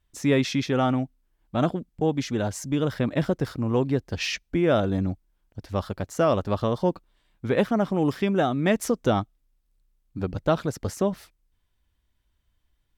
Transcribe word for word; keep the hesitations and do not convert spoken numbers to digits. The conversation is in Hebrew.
הצי האישי שלנו, ואנחנו פה בשביל להסביר לכם איך הטכנולוגיה תשפיע עלינו לטווח הקצר, לטווח הרחוק, ואיך אנחנו הולכים לאמץ אותה, ובתכלס בסוף,